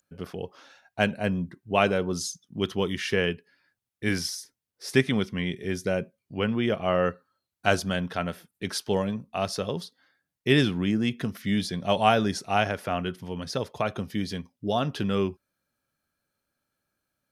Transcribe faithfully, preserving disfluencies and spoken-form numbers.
before. And and why that was with what you shared is sticking with me is that when we are, as men, kind of exploring ourselves, it is really confusing. Or at least I have found it for myself quite confusing. One, to know